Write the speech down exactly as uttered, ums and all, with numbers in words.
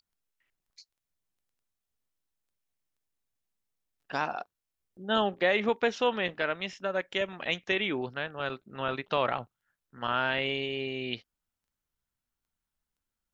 Ca- Não, é em João Pessoa mesmo, cara. A minha cidade aqui é, é interior, né? Não é, não é litoral. Mas